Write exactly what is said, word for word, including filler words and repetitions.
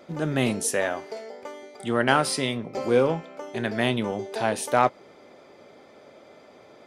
The mainsail. You are now seeing Will and Emmanuel tie a stop